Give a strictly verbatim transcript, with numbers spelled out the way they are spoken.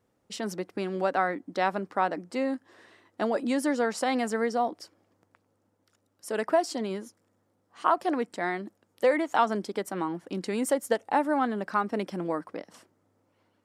between what our dev and product do and what users are saying as a result. So the question is, how can we turn thirty thousand tickets a month into insights that everyone in the company can work with?